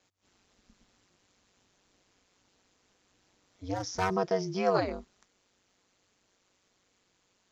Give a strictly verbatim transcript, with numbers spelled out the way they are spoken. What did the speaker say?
Я сам это сделаю.